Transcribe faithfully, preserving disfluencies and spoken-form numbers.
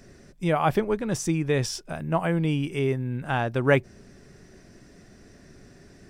You know, I think we're going to see this uh, not only in uh, the reg.